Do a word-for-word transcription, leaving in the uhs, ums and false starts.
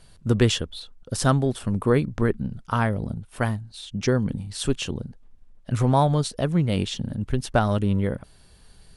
The bishops, assembled from Great Britain, Ireland, France, Germany, Switzerland, and from almost every nation and principality in Europe,